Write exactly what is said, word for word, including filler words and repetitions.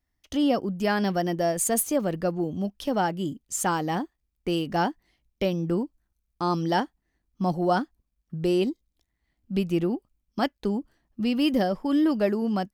ರಾಷ್ಟ್ರೀಯ ಉದ್ಯಾನವನದ ಸಸ್ಯವರ್ಗವು ಮುಖ್ಯವಾಗಿ ಸಾಲ, ತೇಗ, ಟೆಂಡು, ಆಮ್ಲ, ಮಹುವಾ, ಬೇಲ್, ಬಿದಿರು ಮತ್ತು ವಿವಿಧ ಹುಲ್ಲುಗಳು ಮತ್ತು